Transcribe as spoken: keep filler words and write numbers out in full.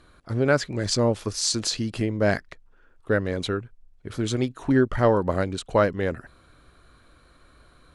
I've been asking myself since he came back, Graham answered, if there's any queer power behind his quiet manner.